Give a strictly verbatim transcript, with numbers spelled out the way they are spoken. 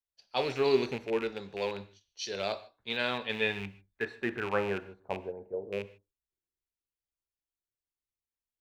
I was really looking forward to them blowing shit up, you know, and then this stupid ringer just comes in and kills them.